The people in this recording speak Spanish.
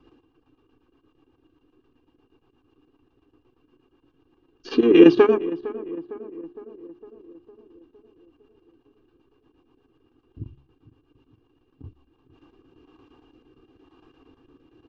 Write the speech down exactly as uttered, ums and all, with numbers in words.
Sí, eso,